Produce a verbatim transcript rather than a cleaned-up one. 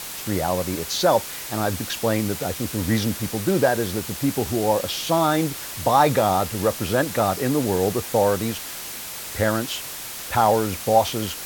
reality itself. And I've explained that I think the reason people do that is that the people who are assigned by God to represent God in the world, authorities, parents, powers, bosses,